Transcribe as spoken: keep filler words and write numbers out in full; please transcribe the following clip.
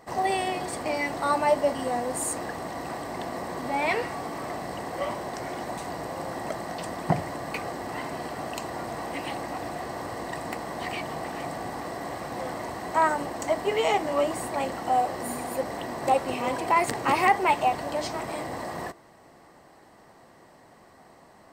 please, in all my videos. Then, um, if you hear a noise like uh, right behind you guys, I have my air conditioner in.